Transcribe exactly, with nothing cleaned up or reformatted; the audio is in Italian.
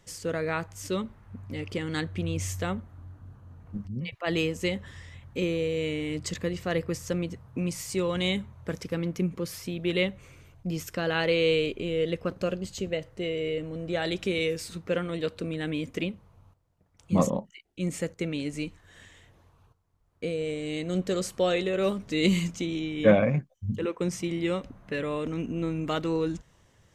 questo ragazzo eh, che è un alpinista Mhm. nepalese e cerca di fare questa mi- missione praticamente impossibile di scalare eh, le quattordici vette mondiali che superano gli ottomila metri in, Ma no. sette in sette mesi. E non te lo spoilerò, ti, ti- Ok. te lo consiglio, però non, non vado oltre.